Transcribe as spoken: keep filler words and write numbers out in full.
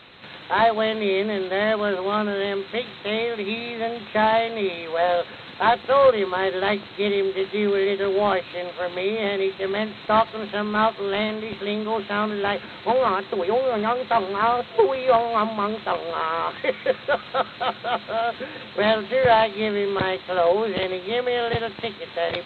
I went in, and there was one of them pigtailed heathen Chinese. Well, I told him I'd like to get him to do a little washing for me, and he commenced talking some outlandish lingo, sounded like, oh, ah, tui, oh, yang tong, ah, tui, oh, among tong, ah. Well, sir, I give him my clothes, and he gave me a little ticket that he